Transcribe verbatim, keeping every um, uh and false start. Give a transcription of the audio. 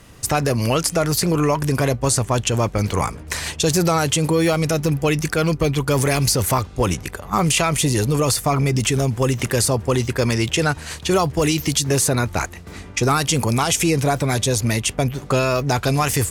stat de mulți, dar singurul loc din care poți să faci ceva pentru oameni. Și știți, doamna Cincu, eu am intrat în politică nu pentru că vreau să fac politică. Am și am și zis, nu vreau să fac medicină în politică sau politică medicină, ci vreau politici de sănătate. Și doamna Cincu, n-aș fi intrat în acest meci pentru că dacă nu ar fi